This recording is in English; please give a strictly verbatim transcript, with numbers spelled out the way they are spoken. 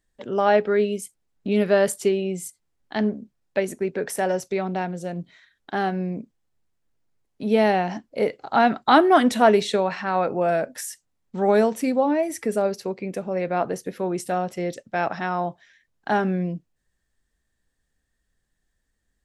libraries, universities, and basically booksellers beyond Amazon. Um, yeah, it, I'm I'm not entirely sure how it works royalty wise, because I was talking to Holly about this before we started, about how um,